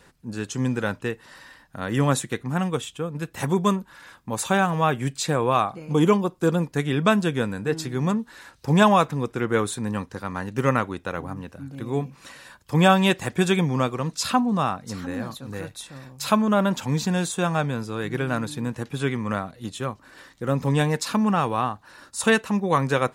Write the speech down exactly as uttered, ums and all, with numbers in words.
이제 주민들한테 어, 이용할 수 있게끔 하는 것이죠. 근데 대부분 뭐 서양화, 유채화 네. 뭐 이런 것들은 되게 일반적이었는데 음. 지금은 동양화 같은 것들을 배울 수 있는 형태가 많이 늘어나고 있다라고 합니다. 네. 그리고 동양의 대표적인 문화 그럼 차문화인데요. 차문화죠. 네. 그렇죠. 차문화는 정신을 수양하면서 얘기를 음. 나눌 수 있는 대표적인 문화이죠. 이런 동양의 차문화와 서해 탐구 강좌 같은